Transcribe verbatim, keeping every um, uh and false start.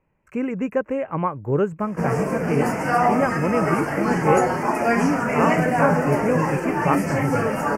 Skill ᱤᱫᱤ ᱠᱟᱛᱮ ᱟᱢᱟᱜ ᱜᱚᱨᱚᱡ ᱵᱟᱝ ᱛᱟᱦᱮᱸ ᱠᱟᱛᱮ ᱤᱧᱟᱹᱜ ᱢᱚᱱᱮ ᱦᱩᱭᱩᱜ ᱠᱟᱱᱟ ᱡᱮ ᱤᱧ ᱟᱢ ᱪᱮᱛᱟᱱ ᱯᱟᱹᱛᱭᱟᱹᱣ ᱩᱪᱤᱛ ᱵᱟᱝ ᱛᱟᱦᱮᱸ ᱠᱟᱱᱟ।